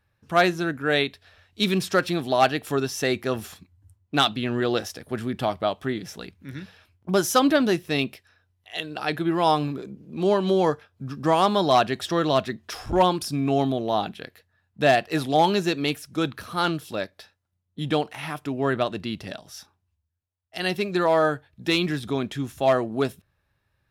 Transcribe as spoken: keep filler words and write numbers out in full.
Prizes are great, even stretching of logic for the sake of not being realistic, which we talked about previously. Mm-hmm. But sometimes I think, and I could be wrong, more and more drama logic, story logic trumps normal logic. That as long as it makes good conflict, you don't have to worry about the details. And I think there are dangers going too far with